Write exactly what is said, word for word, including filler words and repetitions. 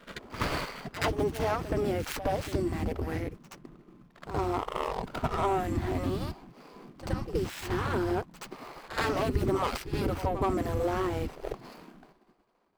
I can tell from your expression that it worked. Oh, come on, honey. Don't be shocked. I may be the most beautiful woman alive.